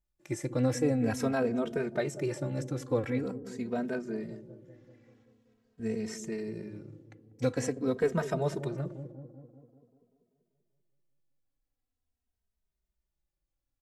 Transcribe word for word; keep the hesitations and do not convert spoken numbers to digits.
que se conoce en la zona del norte del país, que ya son estos corridos y bandas de, de este, lo que se, lo que es más famoso, pues, ¿no?